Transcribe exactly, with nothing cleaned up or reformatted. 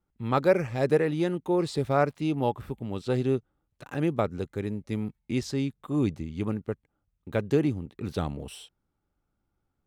مگر حیدر علیَن کوٚر سِفارتی موقفُک مظٲہرٕ تہٕ اَمہِ بدلہٕ کٔرٕنۍ تِم عیسٲئی قٲدۍ یِمن پٮ۪ٹھ غدٲری ہُنٛد الزام اوس۔